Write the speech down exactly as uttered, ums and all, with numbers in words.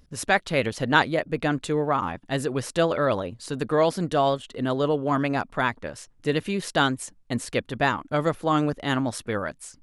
The spectators had not yet begun to arrive, as it was still early, so the girls indulged in a little warming-up practice, did a few stunts, and skipped about, overflowing with animal spirits.